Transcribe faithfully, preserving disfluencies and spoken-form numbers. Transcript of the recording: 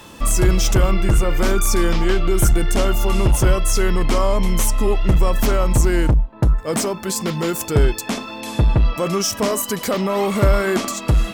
Zehn Sterne dieser Welt zählen, jedes Detail von uns erzählen und abends gucken war Fernsehen, als ob ich ne Milf date. War nur Spaß, die kann no hate.